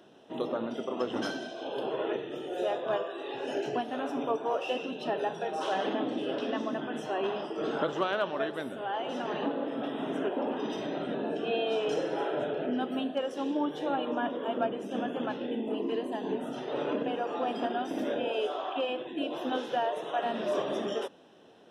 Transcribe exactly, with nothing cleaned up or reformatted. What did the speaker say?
totalmente profesional. De acuerdo. Cuéntanos un poco de tu charla Persuade, enamora, persuade. Persuade, enamora y vende. Persuade, enamora. Eh, no, me interesó mucho, hay, hay varios temas de marketing muy interesantes, pero cuéntanos eh, qué tips nos das para nosotros